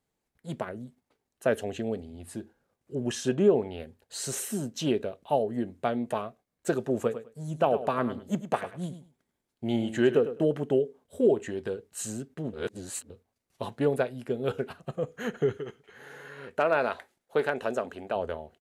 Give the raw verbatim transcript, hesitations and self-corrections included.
一百亿。再重新问你一次，五十六年十四届的奥运颁发这个部分一到八名一百亿，你觉得多不多，或觉得值不值？哦，不用再一跟二了。当然了，会看团长频道的哦，